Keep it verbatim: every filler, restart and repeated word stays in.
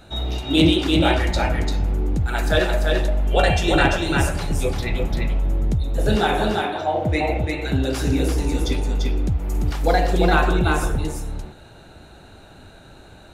many many targets targets and I felt I felt what actually what actually matters is your training your training. It doesn't matter matter how big big and luxurious is your chip your chip. What actually what actually matters is